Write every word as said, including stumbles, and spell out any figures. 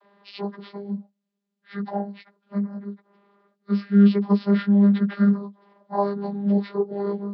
Saxophone, she calls, and added, "This he is a professional entertainer. I am a motor oiler."